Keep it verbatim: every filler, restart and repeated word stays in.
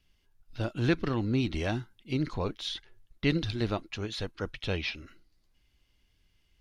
The "liberal media" in quotes didn't live up to its reputation.